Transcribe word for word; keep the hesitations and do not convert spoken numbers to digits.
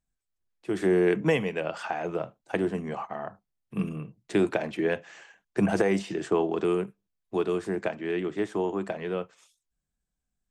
就是妹妹的孩子，她就是女孩儿。嗯，这个感觉跟她在一起的时候，我都我都是感觉有些时候会感觉到